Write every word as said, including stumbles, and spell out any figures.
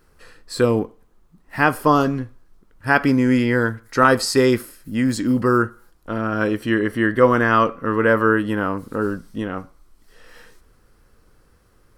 So have fun. Happy New Year. Drive safe. Use Uber uh, if you're if you're going out or whatever, you know, or you know.